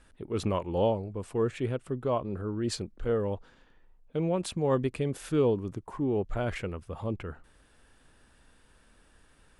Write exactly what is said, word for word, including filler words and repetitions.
It was not long before she had forgotten her recent peril, and once more became filled with the cruel passion of the hunter.